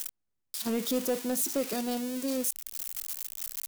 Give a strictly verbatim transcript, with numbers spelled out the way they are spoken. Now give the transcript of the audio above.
Hareket etmesi pek önemli değil.